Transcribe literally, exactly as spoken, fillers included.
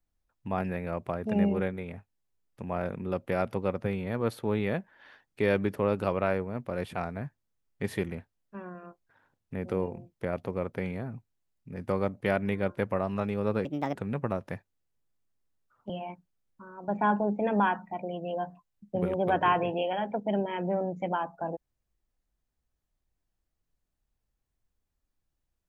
मान जाएंगे पापा, इतने हम्म। बुरे नहीं है। तुम्हारे मतलब प्यार तो करते ही हैं, बस वही है कि अभी थोड़ा घबराए हुए हैं, परेशान है इसीलिए। हाँ। नहीं तो हम्म। प्यार तो करते ही हैं। नहीं तो अगर प्यार नहीं हाँ, करते, पढ़ाना नहीं होता तो इतने ज्यादा थोड़ी ना पढ़ाते। ये है। हाँ, बस आप उनसे ना बात कर लीजिएगा, फिर मुझे बिल्कुल बता बिल्कुल। दीजिएगा ना, तो फिर मैं भी उनसे बात कर